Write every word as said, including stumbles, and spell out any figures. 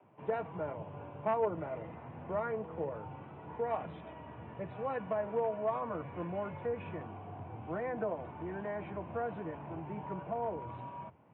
death metal, power metal, grindcore, crust. It's led by Will Romer from Mortician, Randall, the international president from Decomposed,